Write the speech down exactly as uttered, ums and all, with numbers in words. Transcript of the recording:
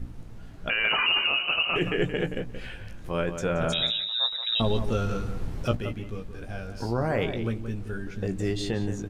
But uh, oh, with the a baby book that has right LinkedIn version editions